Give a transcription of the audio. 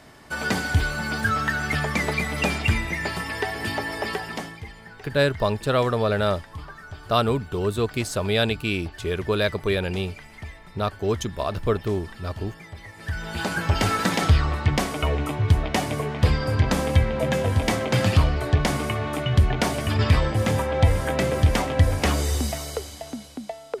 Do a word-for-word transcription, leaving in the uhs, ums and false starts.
tyre puncture అవడం వలన తాను డోజోకి సమయానికి చేరుకోలేకపోయానని నా కోచ్ బాధపడుతూ నాకు